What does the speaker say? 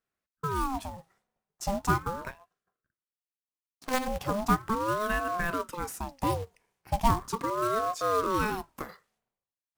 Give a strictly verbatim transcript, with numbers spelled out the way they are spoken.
진짜로? 저는 경작본능이라는 말을 들었을 땐 그게 어찌 본능인지 이해했다.